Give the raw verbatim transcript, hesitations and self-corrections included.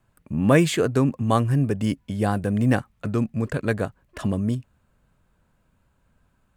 ꯃꯩꯁꯨ ꯑꯗꯨꯝ ꯃꯥꯡꯍꯟꯕꯗꯤ ꯌꯥꯗꯝꯅꯤꯅ ꯑꯗꯨꯝ ꯃꯨꯊꯠꯂꯒ ꯊꯃꯝꯃꯤ꯫